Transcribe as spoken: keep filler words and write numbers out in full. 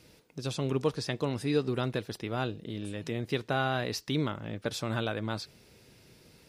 De hecho, son grupos que se han conocido durante el festival y le tienen cierta estima eh, personal, además.